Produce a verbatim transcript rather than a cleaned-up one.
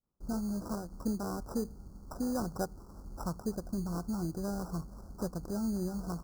ยังเลยค่ะคุณบาสคือที่อยากจะขอคุยกับคุณบาสหน่อยด้วยค่ะเกี่ยวกับเรื่องนี้ค่ะ